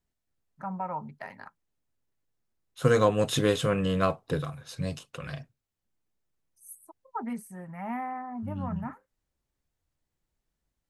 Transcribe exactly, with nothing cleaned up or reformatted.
頑張ろうみたいな。それがモチベーションになってたんですね、きっとね。そうですね。でも、うん。なん